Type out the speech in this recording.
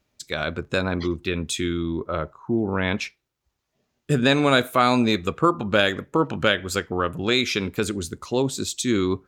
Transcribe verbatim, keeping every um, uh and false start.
guy, but then I moved into uh, Cool Ranch. And then when I found the, the purple bag, the purple bag was like a revelation because it was the closest to